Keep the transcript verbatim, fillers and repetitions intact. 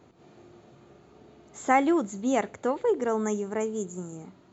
салют сбер кто выиграл на евровидение